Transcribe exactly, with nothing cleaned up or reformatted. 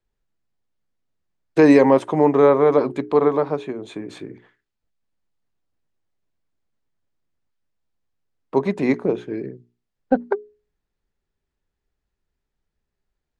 Sería más como un, rela- rela- un tipo de relajación, sí, sí. Poquitico, sí.